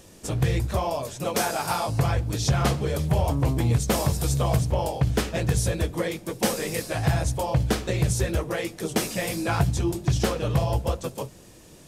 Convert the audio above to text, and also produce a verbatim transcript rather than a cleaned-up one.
Some big cars, no matter how bright we shine, we're far from being stars. The stars fall and disintegrate before they hit the asphalt. They incinerate, cause we came not to destroy the law, but to fulfill.